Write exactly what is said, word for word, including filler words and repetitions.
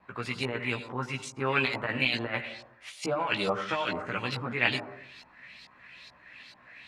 per così dire, di opposizione Daniele Scioli o Scioli, se lo vogliamo dire lì,